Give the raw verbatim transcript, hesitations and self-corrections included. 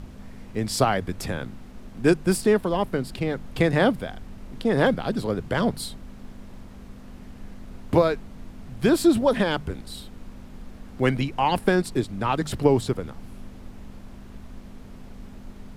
inside the ten. This, this Stanford offense can't can't have that. You can't have that. I just let it bounce. But this is what happens when the offense is not explosive enough.